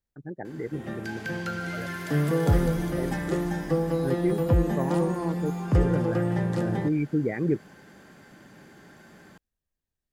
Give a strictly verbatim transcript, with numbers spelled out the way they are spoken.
Âm thắng cảnh để mình mình mình, gọi là, xoa dịu thêm một chút, ờ, chứ không có theo kiểu rằng là, ờ, đi thư giãn giật